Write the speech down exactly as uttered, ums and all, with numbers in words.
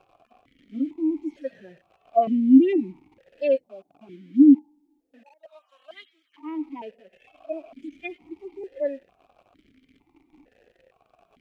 En nu is het van nu. We hebben onze reizigers aankijken. En het is echt een